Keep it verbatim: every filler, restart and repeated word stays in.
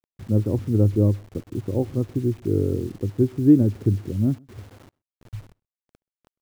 Da habe ich auch schon gedacht, ja, das ist auch natürlich, äh, das willst du sehen als Künstler, ne?